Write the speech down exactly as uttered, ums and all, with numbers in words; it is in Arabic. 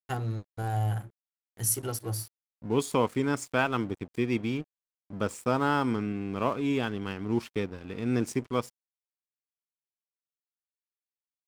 أفهم السي بلس بلس؟ بص هو في ناس فعلا بتبتدي بيه، بس انا من رأيي يعني ما يعملوش كده، لان السي بلس